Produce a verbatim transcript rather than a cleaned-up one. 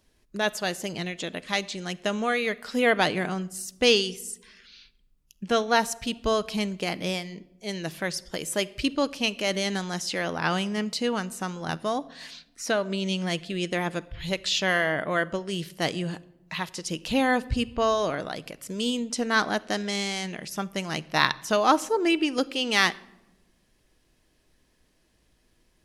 That's why I was saying energetic hygiene. Like the more you're clear about your own space, the less people can get in in the first place. Like people can't get in unless you're allowing them to on some level. So meaning like you either have a picture or a belief that you have to take care of people, or like it's mean to not let them in or something like that. So also maybe looking at